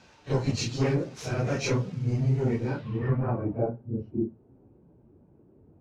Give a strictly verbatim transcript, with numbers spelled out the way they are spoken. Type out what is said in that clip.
toki txikien zaratatxo minimoena lurruna baita noski.